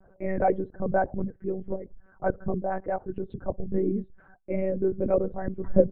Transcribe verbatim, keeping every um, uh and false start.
and I just come back when it feels right. I've come back after just a couple days, and there's been other times where I've